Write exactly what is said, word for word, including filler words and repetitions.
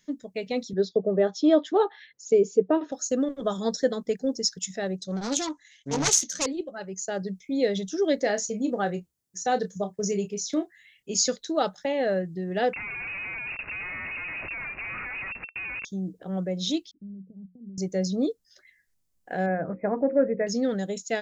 pour quelqu'un qui veut se reconvertir, tu vois, c'est c'est pas forcément on va rentrer dans tes comptes et ce que tu fais avec ton argent. Et moi, Mmh. je suis très libre avec ça. Depuis, euh, j'ai toujours été assez libre avec ça, de pouvoir poser les questions et surtout après, euh, de là, qui en Belgique, on était ensemble aux États-Unis. Euh, on s'est rencontrés aux États-Unis, on est restés